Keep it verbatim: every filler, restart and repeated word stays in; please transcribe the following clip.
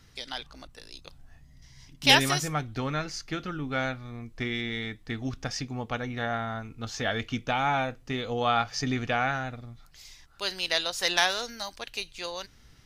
como te digo. ¿Qué y además haces? de McDonald's, ¿qué otro lugar te, te gusta así como para ir a, no sé, a desquitarte o a celebrar? Pues mira, los helados no, porque yo